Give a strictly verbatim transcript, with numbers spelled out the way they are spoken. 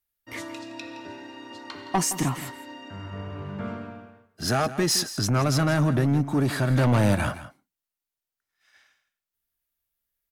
Ostrov. Zápis z nalezeného deníku Richarda Mayera.